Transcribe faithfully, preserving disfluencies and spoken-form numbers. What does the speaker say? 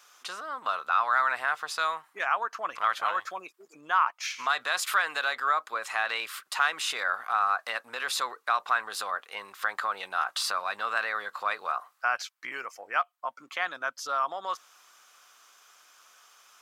Just about an hour, hour and a half or so. Yeah, hour twenty. Hour twenty. Hour twenty through the notch. My best friend that I grew up with had a f- timeshare uh, at Midderso Alpine Resort in Franconia Notch, so I know that area quite well. That's beautiful. Yep, up in Canyon. That's uh, I'm almost.